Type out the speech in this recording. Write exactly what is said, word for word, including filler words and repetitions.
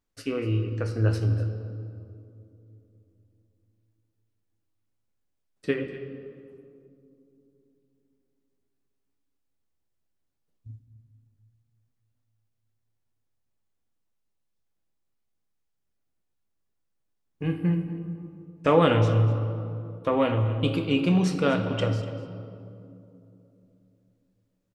y te hacen la cinta. Sí, ujú. Está bueno eso, está bueno. ¿Y qué, y qué música escuchás?